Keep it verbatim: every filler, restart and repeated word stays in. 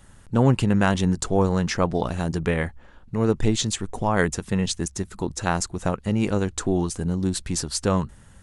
No one can imagine the toil and trouble I had to bear, nor the patience required to finish this difficult task without any other tools than a loose piece of stone.